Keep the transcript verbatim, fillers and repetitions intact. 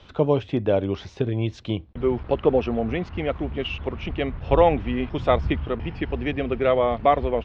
W Podkowości Dariusz Syrynicki. Był w Podkoworzu Łomżyńskim, jak również porucznikiem chorągwi husarskiej, która w bitwie pod Wiedniem odegrała bardzo ważną